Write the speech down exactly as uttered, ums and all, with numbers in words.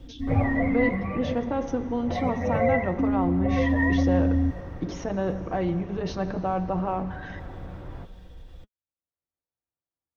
Ve rüşvetten sırf bunun için hastaneden rapor almış. İşte iki sene, ay yüz yaşına kadar daha